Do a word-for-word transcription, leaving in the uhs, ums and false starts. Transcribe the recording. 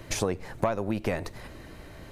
by the weekend.